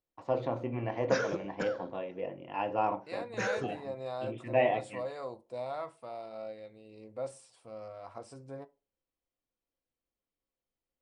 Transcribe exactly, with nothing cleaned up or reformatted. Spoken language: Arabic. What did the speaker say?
حصلش نصيب من ناحيتك ولا من ناحيتها؟ طيب يعني عايز اعرف يعني عادي، يعني مش اتخانقنا هضايقك يعني. شوية وبتاع، ف يعني بس فحسيت الدنيا